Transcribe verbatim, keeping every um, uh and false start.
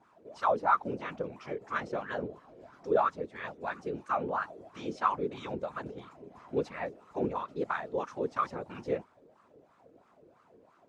桥下空间整治专项任务，主要解决环境脏乱、低效率利用等问题。目前共有一百多处桥下空间。